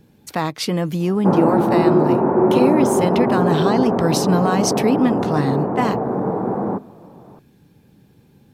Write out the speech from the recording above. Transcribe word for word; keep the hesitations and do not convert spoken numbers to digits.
Satisfaction of you and your family. Care is centered on a highly personalized treatment plan that